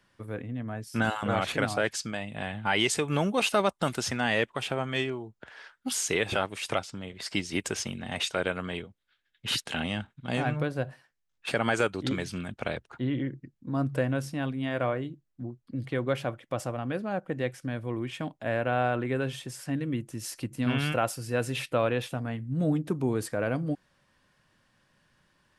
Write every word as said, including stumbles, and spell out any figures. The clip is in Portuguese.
Wolverine, mas Não, eu não, acho acho que que era não. só Acho. X-Men. É. Aí esse eu não gostava tanto, assim, na época, eu achava meio. Não sei, achava os traços meio esquisitos, assim, né? A história era meio estranha. Mas eu Ah, não. pois é. Acho que era mais adulto E, mesmo, né, pra época. e mantendo assim a linha herói, o- um que eu gostava que passava na mesma época de X-Men Evolution era a Liga da Justiça Sem Limites, que tinha os Hum, traços e as histórias também muito boas, cara. Era muito.